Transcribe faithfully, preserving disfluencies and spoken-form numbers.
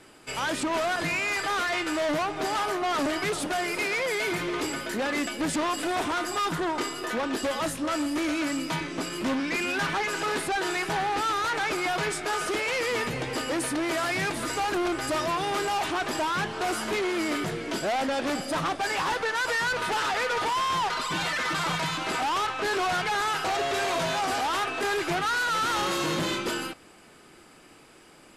عاشوا لي مع انهم والله مش باينين، يا ريت تشوفوا حجمكم وانتوا اصلا مين. كل اللي هيسلموا عليا مش ناسين، اسمي هيفضل ينطقوا لو حتى عدى سنين. انا غبت حبني حب نبي ارفع ايده فوق. عبد الوجع عبد الجمال